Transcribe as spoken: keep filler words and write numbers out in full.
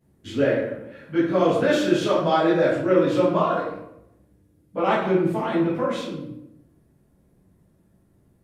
there, because this is somebody that's really somebody. But I couldn't find the person.